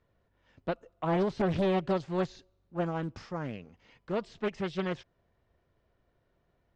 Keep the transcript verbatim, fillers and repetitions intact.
But I also hear God's voice when I'm praying. God speaks, as you know,